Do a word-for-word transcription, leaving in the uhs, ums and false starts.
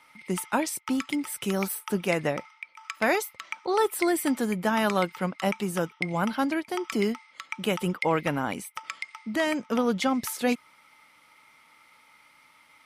practice our speaking skills together. First, let's listen to the dialogue from episode one hundred two, Getting Organized. Then we'll jump straight